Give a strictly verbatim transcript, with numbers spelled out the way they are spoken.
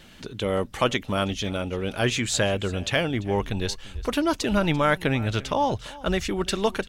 They're project managing and, are in, as you said, they're internally working this, but they're not doing any marketing it at all. And if you were to look at